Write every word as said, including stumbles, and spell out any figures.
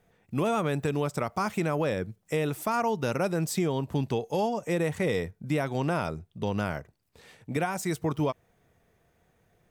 Nuevamente nuestra página web, el faro de redención punto org, diagonal donar. Gracias por tu